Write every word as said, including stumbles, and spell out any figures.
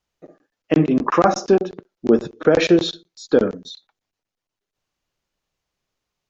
And encrusted with precious stones.